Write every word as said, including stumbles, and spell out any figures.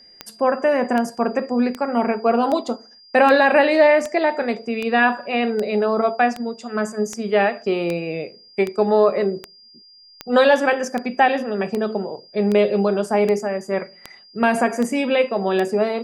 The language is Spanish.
transporte, de transporte público no recuerdo mucho, pero la realidad es que la conectividad en, en Europa es mucho más sencilla que, que como en, no en las grandes capitales, me imagino como en, en Buenos Aires ha de ser más accesible, como en la Ciudad de